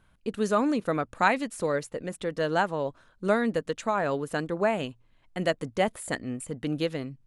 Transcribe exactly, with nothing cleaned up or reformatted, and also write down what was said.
It was only from a private source that Mister de Leval learned that the trial was underway and that the death sentence had been given.